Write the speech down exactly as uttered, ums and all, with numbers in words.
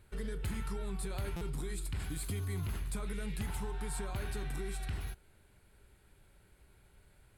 eine Pike und der Alte bricht. Ich geb ihm tagelang Deep Throat, bis er Alter bricht.